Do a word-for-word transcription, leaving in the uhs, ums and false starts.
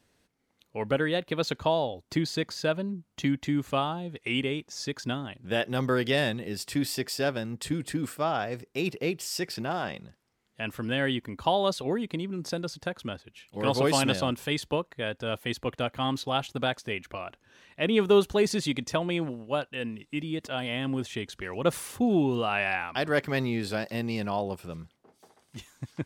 Or better yet, give us a call, two six seven, two two five, eight eight six nine. That number again is two six seven, two two five, eight eight six nine. And from there, you can call us, or you can even send us a text message. You or can also find us on Facebook at uh, facebook.com slash the Backstage Pod. Any of those places, you can tell me what an idiot I am with Shakespeare. What a fool I am. I'd recommend you use uh, any and all of them.